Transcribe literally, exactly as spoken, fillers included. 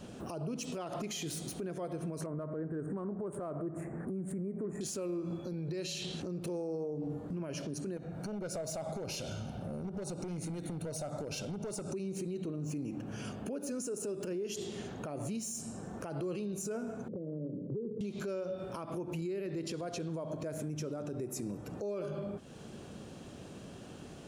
aduci practic, și spune foarte frumos la un dat Părintele Scuma, nu poți să aduci infinitul și să-l îndeși într-o, nu mai știu cum spune, pungă sau sacoșă. Nu poți să pui infinitul într-o sacoșă. Nu poți să pui infinitul în finit. Poți însă să-l trăiești ca vis, ca dorință, o veșnică apropiere de ceva ce nu va putea fi niciodată deținut. Ori